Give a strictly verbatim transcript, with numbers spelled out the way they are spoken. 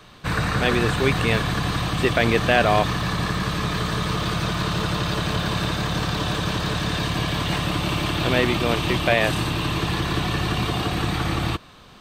maybe this weekend. See if I can get that off. I may be going too fast.